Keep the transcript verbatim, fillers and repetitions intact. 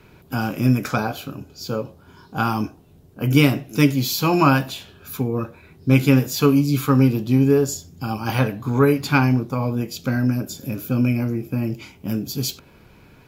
uh, in the classroom. So um, again, thank you so much for making it so easy for me to do this. Um, I had a great time with all the experiments and filming everything, and just